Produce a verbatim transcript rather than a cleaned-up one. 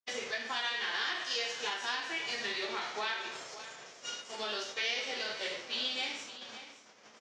Sirven para nadar y desplazarse en medios acuáticos, como los peces, los delfines